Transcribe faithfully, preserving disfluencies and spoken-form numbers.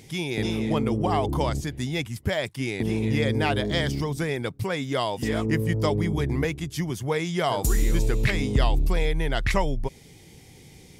in. Won the wild card, sent the Yankees pack in. Yeah, now the Astros are in the playoffs. If you thought we wouldn't make it, you was way off. This the payoff, playing in October.